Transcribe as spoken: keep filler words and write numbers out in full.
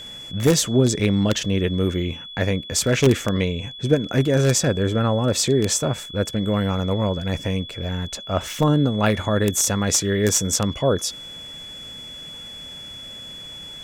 This was a much needed movie, I think, especially for me. There's been, like, as I said, there's been a lot of serious stuff that's been going on in the world, and I think that a fun, lighthearted, semi-serious in some parts